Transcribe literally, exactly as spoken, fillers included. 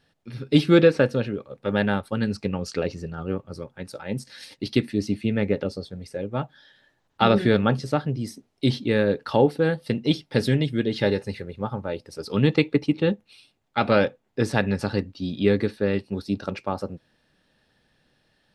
Ich würde jetzt halt zum Beispiel, bei meiner Freundin ist genau das gleiche Szenario, also eins zu eins. Ich gebe für sie viel mehr Geld aus als für mich selber. Aber Mhm. für manche Sachen, die ich ihr kaufe, finde ich persönlich, würde ich halt jetzt nicht für mich machen, weil ich das als unnötig betitel. Aber es ist halt eine Sache, die ihr gefällt, wo sie dran Spaß hat.